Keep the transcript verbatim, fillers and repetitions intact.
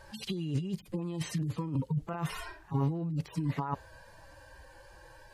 šířit peněz bychom oprav vůbec nechápali.